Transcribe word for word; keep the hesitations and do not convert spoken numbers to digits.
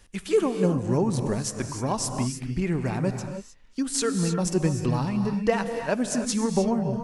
If you don't know Rosebreast the Grosbeak, Peter Rabbit, you certainly must have been blind and deaf ever since you were born.